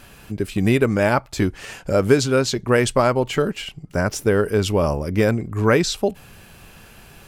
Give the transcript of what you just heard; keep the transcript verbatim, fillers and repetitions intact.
And if you need a map to uh, visit us at Grace Bible Church, that's there as well. Again, graceful